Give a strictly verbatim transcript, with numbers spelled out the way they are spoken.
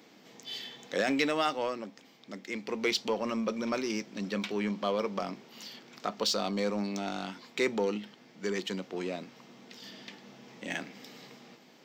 Kaya ang ginawa ko, nag, nag-improvise po ako ng bag na maliit. Nandiyan po yung power bank. Tapos uh, merong uh, cable, diretso na po yan. Yan.